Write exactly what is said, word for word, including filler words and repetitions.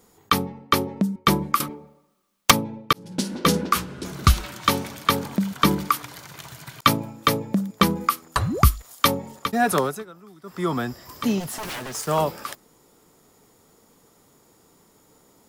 现在走的这个路都比我们第一次来的时候